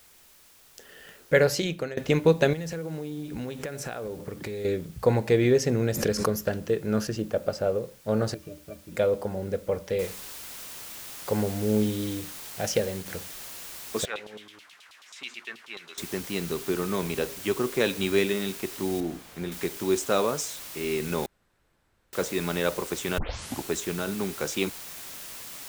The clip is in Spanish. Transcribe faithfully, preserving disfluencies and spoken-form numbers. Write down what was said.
Pero sí, con el tiempo también es algo muy, muy cansado, porque como que vives en un estrés constante, no sé si te ha pasado, o no sé si has practicado como un deporte como muy hacia adentro. O O sea, sea, muy... sí, sí te entiendo, sí te entiendo, pero no, mira, yo creo que al nivel en el que tú, en el que tú estabas, eh, no, casi de manera profesional, profesional nunca, siempre